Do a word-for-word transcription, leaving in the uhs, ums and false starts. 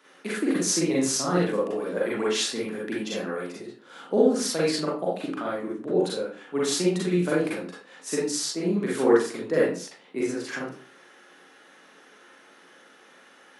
If we could see inside of a boiler in which steam had been generated, all the space not occupied with water would seem to be vacant, since steam before it is condensed is as trans